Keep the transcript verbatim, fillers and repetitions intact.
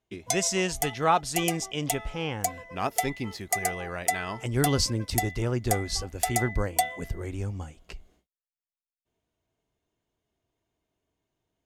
This is the Drop Zines in Japan. Not thinking too clearly right now. And you're listening to the Daily Dose of the Fevered Brain with Radio Mike.